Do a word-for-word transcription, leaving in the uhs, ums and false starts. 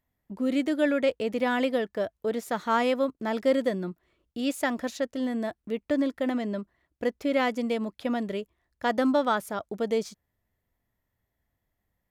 ഗുരിദുകളുടെ എതിരാളികൾക്ക് ഒരു സഹായവും നൽകരുതെന്നും ഈ സംഘർഷത്തിൽ നിന്ന് വിട്ടുനിൽക്കണമെന്നും പൃഥ്വിരാജിന്റെ മുഖ്യമന്ത്രി കദംബവാസ ഉപദേശിച്ചു.